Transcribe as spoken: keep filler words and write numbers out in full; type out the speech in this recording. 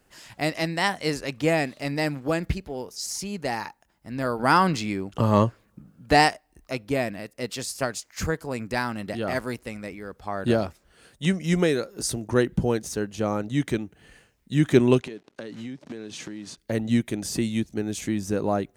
And and that is, again, and then when people see that and they're around you, uh-huh. that, again, it, it just starts trickling down into yeah. everything that you're a part yeah. of. You you made a, some great points there, John. You can you can look at, at youth ministries, and you can see youth ministries that, like,